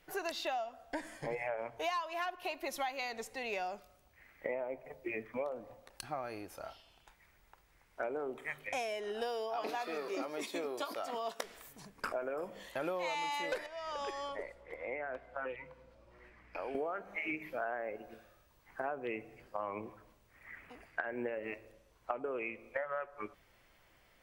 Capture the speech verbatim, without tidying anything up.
To the show. Yeah. Yeah, we have K-Piss right here in the studio. Yeah, K-Piss. How are you, sir? Hello. Hello. I'm Olamide. I'm with you. Talk sir. to us. Hello. Hello. I'm with you. Hello. Yeah, sorry. Uh, what if I have a song and uh, although it's never